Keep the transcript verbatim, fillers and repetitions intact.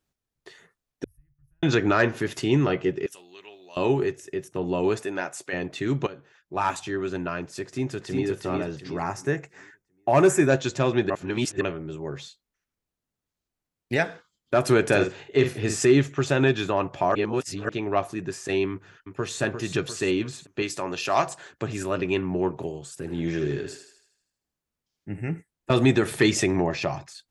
It's like nine fifteen, like it, it's a little low. It's it's the lowest in that span too, but last year was a nine sixteen, so to me that's not as drastic. Honestly, that just tells me that one of him is worse. Yeah. That's what it says. If his save percentage is on par, he's making roughly the same percentage of saves based on the shots, but he's letting in more goals than he usually is. Mm-hmm. Tells me they're facing more shots.